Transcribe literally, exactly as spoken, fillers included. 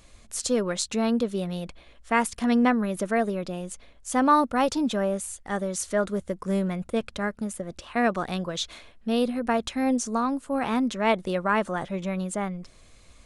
too were stirring to Viamede, fast-coming memories of earlier days, some all bright and joyous, others filled with the gloom and thick darkness of a terrible anguish, made her by turns long for and dread the arrival at her journey's end.